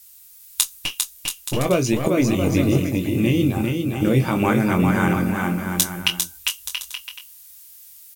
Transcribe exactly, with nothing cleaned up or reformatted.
Wabaze kubizibiri neina noiha mwana na mwana.